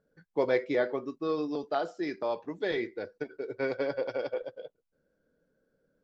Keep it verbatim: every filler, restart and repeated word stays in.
Como é que é quando tu não tá assim, então aproveita.